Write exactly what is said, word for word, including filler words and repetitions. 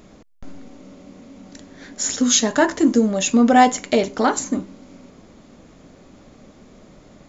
слушай а как ты думаешь мой братик эль классный